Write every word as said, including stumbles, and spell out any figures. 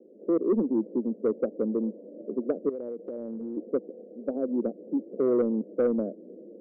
So it is indeed choosing to go second, and it's exactly what I was saying. We just value that keep calling so much.